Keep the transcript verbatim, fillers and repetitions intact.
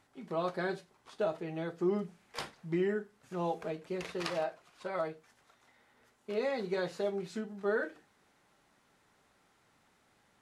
You put all kinds of stuff in there, food, beer. No, wait, can't say that. Sorry. Yeah, you got a seventy Superbird.